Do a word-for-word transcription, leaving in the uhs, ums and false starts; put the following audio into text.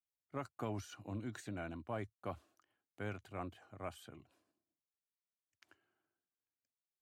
Rakkaus on yksinäinen paikka. Bertrand Russell.